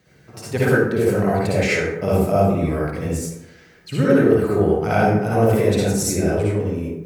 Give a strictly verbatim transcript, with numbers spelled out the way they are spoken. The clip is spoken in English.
different different architecture of, of New York, and it's it's really really cool. I, I don't know if you had a chance to see that. It was really neat.